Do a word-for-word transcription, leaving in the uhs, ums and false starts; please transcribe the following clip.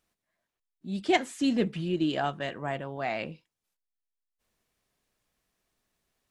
you can't see the beauty of it right away.